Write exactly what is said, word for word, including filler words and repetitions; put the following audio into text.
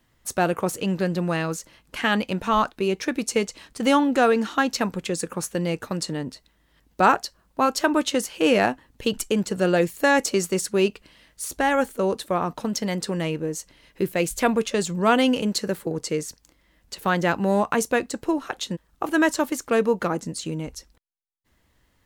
Spell across England and Wales can in part be attributed to the ongoing high temperatures across the near continent. But while temperatures here peaked into the low thirties this week, spare a thought for our continental neighbours, who face temperatures running into the forties. To find out more, I spoke to Paul Hutchinson of the Met Office Global Guidance Unit.